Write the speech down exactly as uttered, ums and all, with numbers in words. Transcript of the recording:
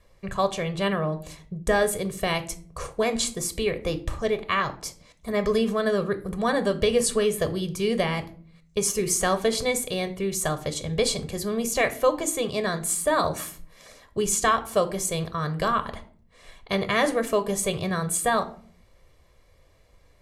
culture in general does in fact quench the spirit. They put it out. And I believe one of the one of the biggest ways that we do that is through selfishness and through selfish ambition. Because when we start focusing in on self, we stop focusing on God. And as we're focusing in on self,